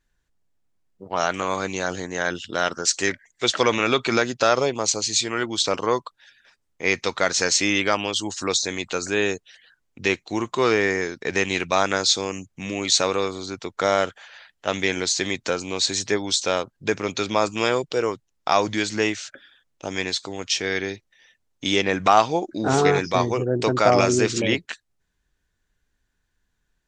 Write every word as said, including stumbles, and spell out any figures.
Ah, no, genial, genial. La verdad es que, pues por lo menos lo que es la guitarra y más así si uno le gusta el rock, eh, tocarse así, digamos, uf, los temitas de, de Kurko, de, de Nirvana son muy sabrosos de tocar. También los temitas, no sé si te gusta, de pronto es más nuevo, pero Audioslave también es como chévere. Y en el bajo, uff, en Ah, el sí, bajo, se lo he tocar intentado las de Audioslave. Flick,